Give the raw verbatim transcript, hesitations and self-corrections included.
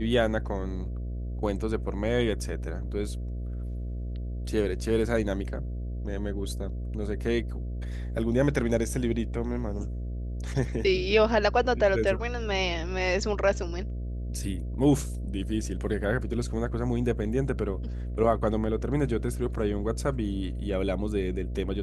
liviana con cuentos de por medio, etcétera. Entonces, chévere, chévere esa dinámica. Me, me gusta. No sé qué. Algún día me terminaré este librito, mi hermano. Sí, y ojalá cuando te lo Eso. termines me, me des un resumen. Sí, uff, difícil, porque cada capítulo es como una cosa muy independiente, pero, pero ah, cuando me lo termines yo te escribo por ahí un WhatsApp y, y hablamos de- del tema. Yo